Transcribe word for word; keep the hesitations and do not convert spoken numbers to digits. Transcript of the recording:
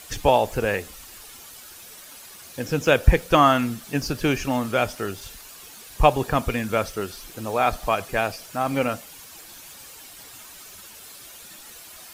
baseball today. And since I picked on institutional investors, public company investors in the last podcast, now I'm going to